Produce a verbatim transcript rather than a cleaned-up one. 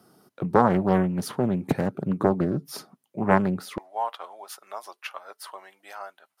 A boy wearing a swimming cap and goggles running through water with another child swimming behind him.